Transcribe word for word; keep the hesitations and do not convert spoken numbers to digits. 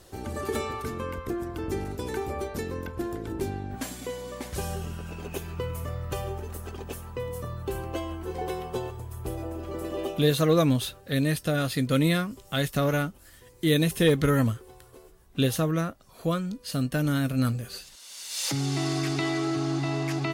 Les saludamos en esta sintonía, a esta hora y en este programa. Les habla Juan Santana Hernández.